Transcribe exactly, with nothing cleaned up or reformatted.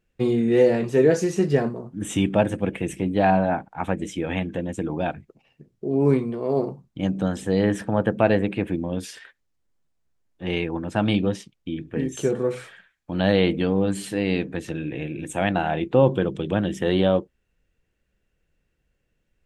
Ni idea, ¿en serio así se llama? Sí, parce, porque es que ya ha fallecido gente en ese lugar. Uy, no. Y entonces, ¿cómo te parece que fuimos eh, unos amigos y Y qué pues horror. uno de ellos, eh, pues él, él sabe nadar y todo, pero pues bueno, ese día